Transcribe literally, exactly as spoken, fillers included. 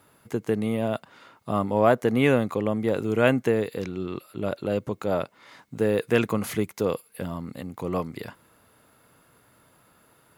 tenía um, o ha tenido en Colombia durante el, la, la época de, del conflicto um, en Colombia.